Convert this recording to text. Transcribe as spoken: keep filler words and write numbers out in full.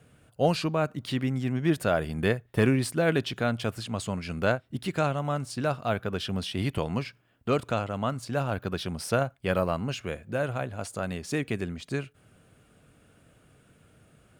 on Şubat iki bin yirmi bir tarihinde teröristlerle çıkan çatışma sonucunda iki kahraman silah arkadaşımız şehit olmuş, dört kahraman silah arkadaşımızsa yaralanmış ve derhal hastaneye sevk edilmiştir.